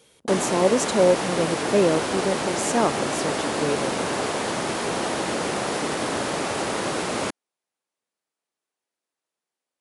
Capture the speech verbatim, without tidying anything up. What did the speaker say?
When Saul was told how they had failed, he went himself in search of David.